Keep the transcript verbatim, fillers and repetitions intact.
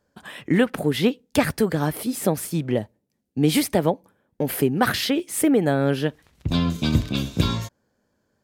le projet Cartographie sensible. Mais juste avant, on fait marcher ses méninges.